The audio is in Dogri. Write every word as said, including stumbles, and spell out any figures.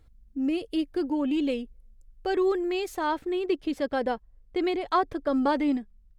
में इक गोली लेई पर हून में साफ नेईं दिक्खी सका दा ते मेरे हत्थ कंबा दे न।